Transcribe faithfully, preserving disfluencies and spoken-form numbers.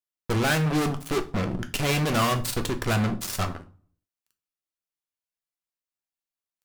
The languid footman came in answer to Clement's summons.